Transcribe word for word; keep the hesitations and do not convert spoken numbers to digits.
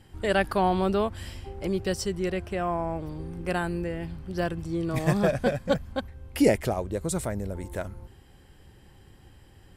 Era comodo e mi piace dire che ho un grande giardino. Chi è Claudia? Cosa fai nella vita?